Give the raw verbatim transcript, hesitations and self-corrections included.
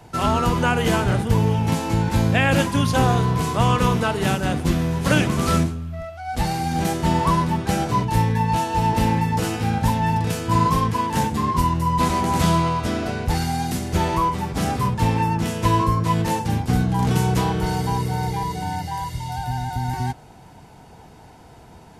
On en a rien à foutre, et de tout ça, on en a rien à foutre. Flûte.